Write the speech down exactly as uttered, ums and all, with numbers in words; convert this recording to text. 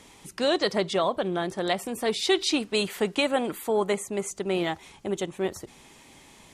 is good at her job and learned her lesson, so should she be forgiven for this misdemeanour? Imogen from Ipswich.